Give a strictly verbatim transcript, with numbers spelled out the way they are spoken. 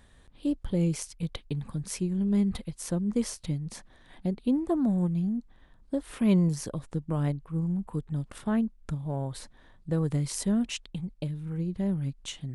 He placed it in concealment at some distance, and in the morning the friends of the bridegroom could not find the horse, though they searched in every direction.